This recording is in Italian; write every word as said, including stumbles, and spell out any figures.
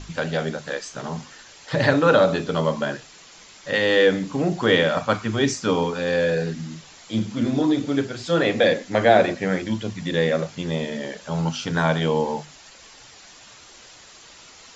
ti tagliavi la testa, no? E allora ho detto no, va bene. Ehm, comunque, a parte questo, eh, in, in un mondo in cui le persone, beh, magari prima di tutto ti direi alla fine è uno scenario